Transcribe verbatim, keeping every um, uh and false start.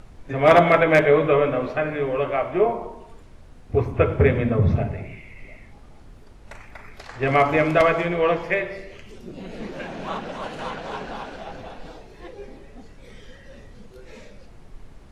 તમારા માટે મેં કહ્યું તમે નવસારીની ઓળખ આપજો, પુસ્તક પ્રેમી નવસારી. જેમ આપણી અમદાવાદીઓની ઓળખ છે જ.